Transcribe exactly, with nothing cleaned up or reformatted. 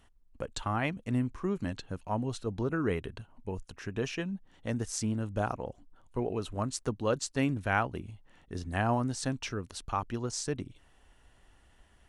but time and improvement have almost obliterated both the tradition and the scene of battle, for what was once the blood-stained valley is now in the center of this populous city.